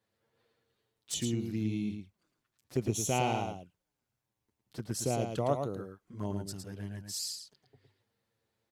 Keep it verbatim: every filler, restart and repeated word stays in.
to the to the sad, to the sad, darker moments of it, and it's